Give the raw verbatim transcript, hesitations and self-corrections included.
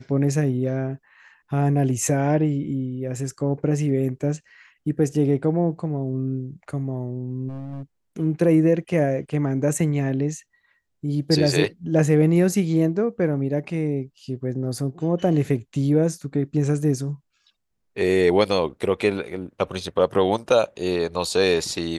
pones ahí a, a analizar y, y haces compras y ventas. Y pues llegué como, como un, como un, un trader que, ha- que manda señales y pues Sí, las, he- sí. las he venido siguiendo, pero mira que, que pues no son como tan efectivas. ¿Tú qué piensas de eso? Eh, bueno, creo que el- el- la principal pregunta, eh, no sé si